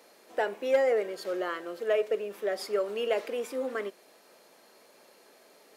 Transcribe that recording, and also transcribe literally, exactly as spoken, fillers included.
Estampida de venezolanos, la hiperinflación ni la crisis humanitaria